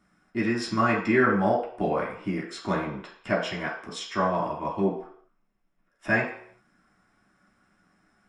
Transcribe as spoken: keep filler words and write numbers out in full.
"It is my dear Maltboy," he exclaimed, catching at the straw of a hope. "Thank